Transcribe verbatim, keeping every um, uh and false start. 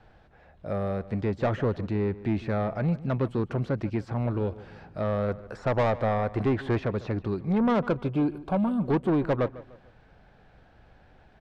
tinte jasho tinte pisha ani number two tromsa diki samlo sabata tinte swesha ba chekdu nima kap ti thoma gochu ikabla